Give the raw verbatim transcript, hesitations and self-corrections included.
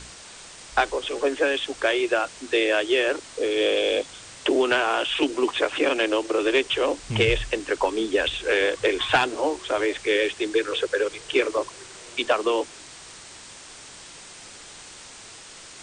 a consecuencia de su caída de ayer, eh, tuvo una subluxación en hombro derecho, que es, entre comillas, eh, el sano. Sabéis que este invierno se operó el izquierdo y tardó